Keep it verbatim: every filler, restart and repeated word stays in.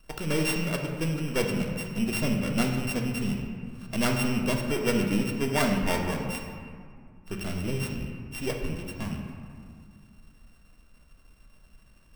Proclamation of the Finland Regiment in December nineteen seventeen, announcing desperate remedies for wine pogroms. For translation, see up to time.